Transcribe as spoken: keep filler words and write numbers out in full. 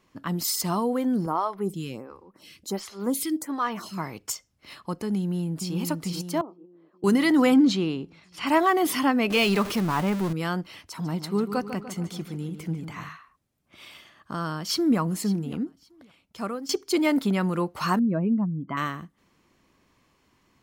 I'm so in love with you. Just listen to my heart. 어떤 의미인지 해석되시죠? 오늘은 왠지 사랑하는 사람에게 이렇게 말해보면 정말 좋을 것 같은 기분이 듭니다. 아, 신명숙님, 결혼 십 주년 기념으로 괌 여행 갑니다.